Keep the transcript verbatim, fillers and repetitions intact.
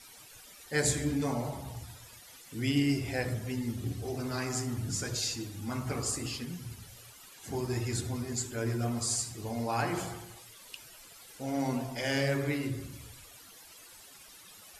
As you know, we have been organizing such a mantra session for the His Holiness Dalai Lama's long life on every